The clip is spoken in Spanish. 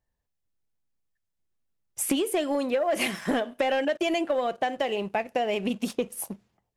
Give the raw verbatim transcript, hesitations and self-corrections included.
Sí, según yo, o sea, pero no tienen como tanto el impacto de B-T-S.